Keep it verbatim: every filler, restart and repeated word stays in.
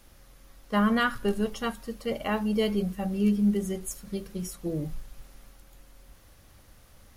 Danach bewirtschaftete er wieder den Familienbesitz Friedrichsruh.